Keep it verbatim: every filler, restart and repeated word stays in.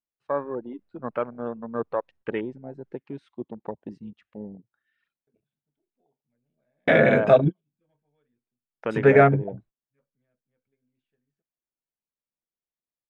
Favorito, não tá no meu, no meu top três, mas até que eu escuto um popzinho, tipo um. É, É, tá. tô Se ligado, pegar. tá ligado.